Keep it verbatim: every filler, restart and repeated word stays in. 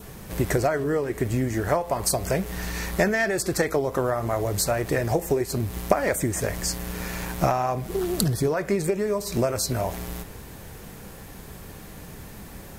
because I really could use your help on something, and that is to take a look around my website and hopefully some buy a few things. Um, and if you like these videos, let us know.